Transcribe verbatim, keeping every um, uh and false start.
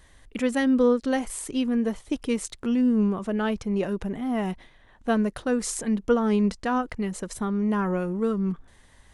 It resembled less even the thickest gloom of a night in the open air than the close and blind darkness of some narrow room.